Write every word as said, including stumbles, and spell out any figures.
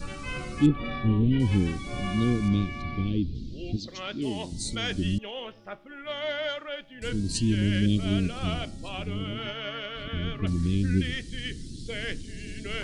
If allow her no map to guide her, his experience of the to see him unravel our path from the main river.